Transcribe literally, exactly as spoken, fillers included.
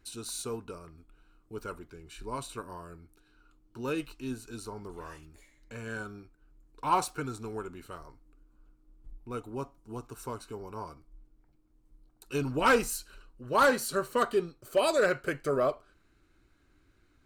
just so done with everything. She lost her arm. Blake is, is on the run. And Ozpin is nowhere to be found. Like, what what the fuck's going on? And Weiss, Weiss, her fucking father had picked her up.